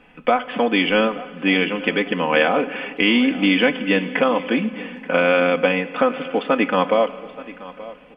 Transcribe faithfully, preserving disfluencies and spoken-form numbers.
parc sont des gens des régions de Québec et Montréal. Et les gens qui viennent camper, euh, ben trente-six pour cent des campeurs